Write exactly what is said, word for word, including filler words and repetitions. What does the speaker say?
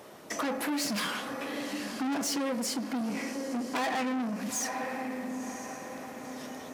It's quite personal. I'm not sure if it should be. I, I don't know. It's